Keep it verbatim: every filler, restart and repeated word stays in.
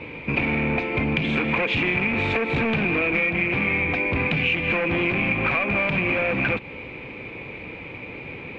少し切なげに瞳輝か